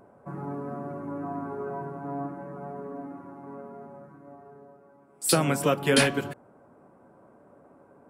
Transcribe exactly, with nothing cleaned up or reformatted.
Самый сладкий рэпер.